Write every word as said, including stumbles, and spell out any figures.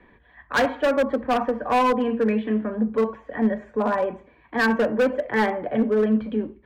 I struggled to process all the information from the books and the slides, and I was at wit's end and willing to do